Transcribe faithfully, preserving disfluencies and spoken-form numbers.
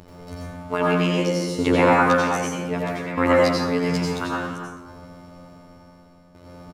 When we need to do advertising, you have to remember that it's really tough time.